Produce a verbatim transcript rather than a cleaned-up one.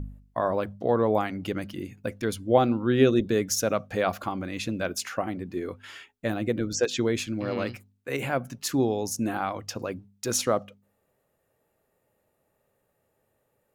are like borderline gimmicky. Like there's one really big setup payoff combination that it's trying to do. And I get into a situation where mm. like they have the tools now to like disrupt